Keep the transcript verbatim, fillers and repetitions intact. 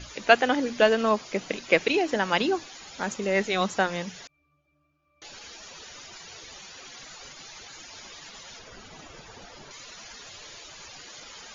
El plátano es el plátano que fríe, que fríe, es el amarillo. Así le decimos también.